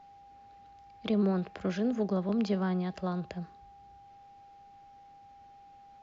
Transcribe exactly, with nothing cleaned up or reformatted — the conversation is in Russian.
ремонт пружин в угловом диване атланта